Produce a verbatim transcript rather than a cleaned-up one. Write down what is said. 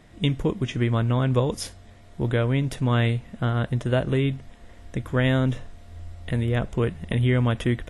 input, which would be my nine volts, will go into my uh, into that lead, the ground, and the output. And here are my two